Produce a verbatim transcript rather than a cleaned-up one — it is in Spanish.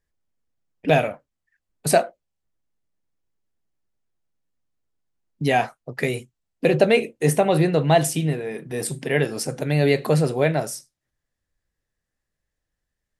Claro. O sea, ya, ok. Pero también estamos viendo mal cine de, de superhéroes, o sea, también había cosas buenas.